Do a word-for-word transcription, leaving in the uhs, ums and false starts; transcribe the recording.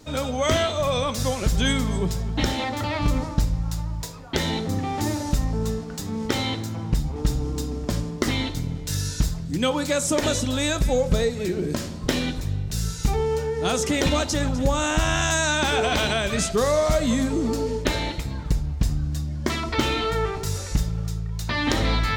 In the world I'm gonna do. You know we got so much to live for, baby. I just can't watch it wine destroy you.